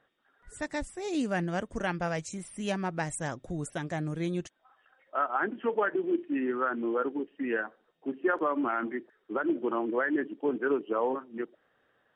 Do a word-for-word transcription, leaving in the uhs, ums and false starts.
Saka sei vanhu vari kuramba vachisiya mabasa kusangano renyu? Handi chokwadi kuti vanhu vari kusiya. Kusiya kwamuhambi vanogona kunge vaine zvikonzero zvavo